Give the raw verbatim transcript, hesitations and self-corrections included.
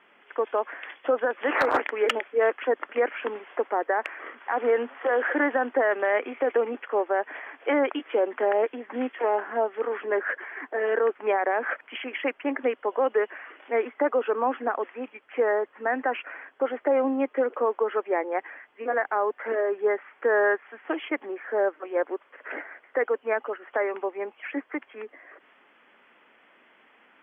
to co zazwyczaj kupujemy przed pierwszego listopada, a więc chryzantemy i te doniczkowe, i cięte, i znicze w różnych rozmiarach. Dzisiejszej pięknej pogody i z tego, że można odwiedzić cmentarz, korzystają nie tylko gorzowianie. Wiele aut jest z sąsiednich województw. Z tego dnia korzystają bowiem wszyscy ci,